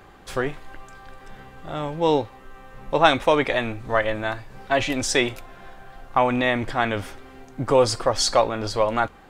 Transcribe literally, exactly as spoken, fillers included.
Three. Uh, well, well, hang on, before we get in right in there, as you can see, our name kind of goes across Scotland as well, and that,